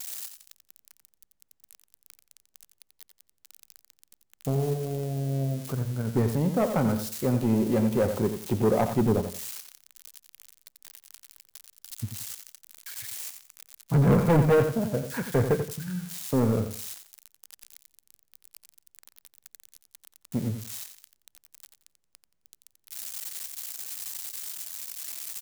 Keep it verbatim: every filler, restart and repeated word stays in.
Oh, keren-keren. Biasanya itu apa mas? Yang di yang di upgrade, di bore up gitu kan?